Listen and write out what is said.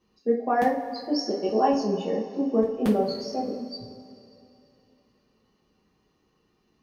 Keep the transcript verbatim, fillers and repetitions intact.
require specific licensure to work in most settings.